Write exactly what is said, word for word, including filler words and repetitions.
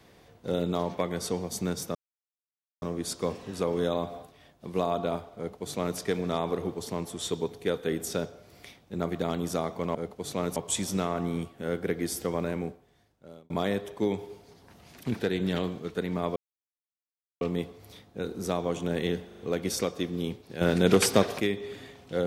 Naopak nesouhlasné stanovisko zaujala vláda k poslaneckému návrhu poslanců Sobotky a Tejce na vydání zákona k poslaneckému přiznání k registrovanému majetku, který, měl, který má velmi závažné i legislativní nedostatky.